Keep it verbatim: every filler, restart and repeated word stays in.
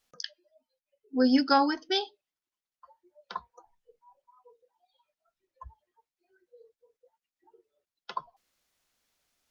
Will you go with me?